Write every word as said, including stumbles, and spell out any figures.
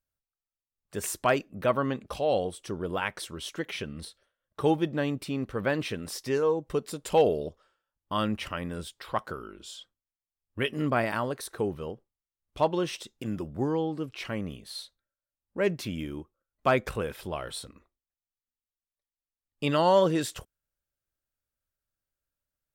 Despite government calls to relax restrictions, COVID nineteen prevention still puts a toll on China's truckers. Written by Alex Colville, published in The World of Chinese. Read to you by Cliff Larson. In all his